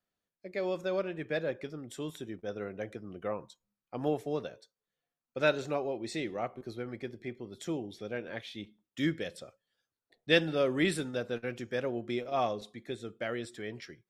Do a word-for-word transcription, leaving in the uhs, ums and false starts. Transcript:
Okay, well, if they want to do better, give them the tools to do better and don't give them the grant. I'm all for that. But that is not what we see, right? Because when we give the people the tools, they don't actually do better. Then the reason that they don't do better will be, oh, it's because of barriers to entry.